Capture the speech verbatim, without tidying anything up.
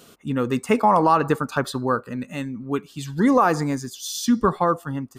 you know, they take on a lot of different types of work. And, and what he's realizing is it's super hard for him to